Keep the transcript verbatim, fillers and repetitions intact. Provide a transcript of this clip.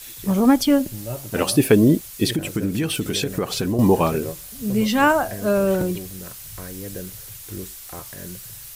Bonjour Mathieu. Alors Stéphanie, est-ce que tu peux nous dire ce que c'est que le harcèlement moral ? Déjà, euh,